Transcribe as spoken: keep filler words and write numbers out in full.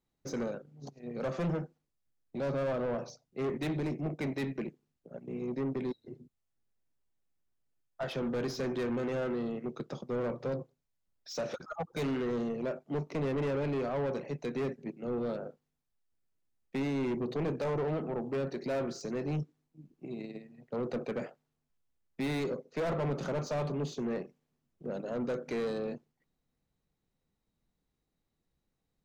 مثلا رافينها، لا طبعا هو احسن. إيه ديمبلي، ممكن ديمبلي، يعني ديمبلي عشان باريس سان جيرمان يعني ممكن تاخد دوري ابطال. بس على فكره ممكن إيه، لا ممكن يمين يامال يعوض الحته ديت بان هو في بطوله دوري امم اوروبيه بتتلعب السنه دي. إيه لو انت متابعها، في في اربع منتخبات صعدوا النص النهائي. يعني عندك آه،